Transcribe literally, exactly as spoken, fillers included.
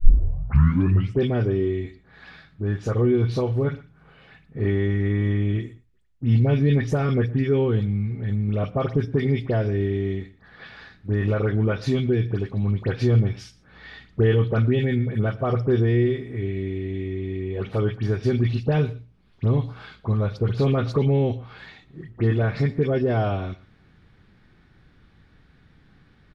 en el tema de, de desarrollo de software. eh, y más bien estaba metido en, en la parte técnica de, de la regulación de telecomunicaciones, pero también en, en la parte de eh, alfabetización digital, ¿no? Con las personas, cómo que la gente vaya